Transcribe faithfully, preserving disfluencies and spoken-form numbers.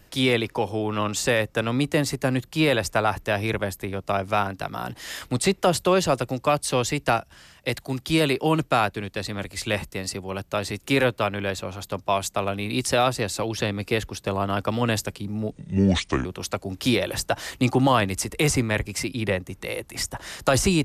kielikohuun on se, että no miten sitä nyt kielestä lähteä hirveästi jotain vääntämään. Mutta sitten taas toisaalta kun katsoo sitä, että kun kieli on päätynyt esimerkiksi lehtien sivuille tai siitä kirjoitetaan yleisöosaston palstalla, niin itse asiassa usein me keskustellaan aika monestakin mu- muusta jutusta kuin kielestä. Niin kuin mainitsit, esimerkiksi identiteetistä tai siitä,